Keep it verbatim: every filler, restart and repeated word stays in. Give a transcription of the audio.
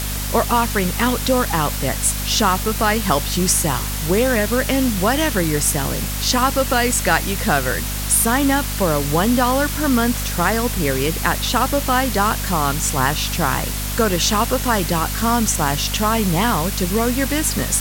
or offering outdoor outfits, Shopify helps you sell. Wherever and whatever you're selling, Shopify's got you covered. Sign up for a one dollar per month trial period at shopify.com slash try. Go to shopify.com slash try now to grow your business,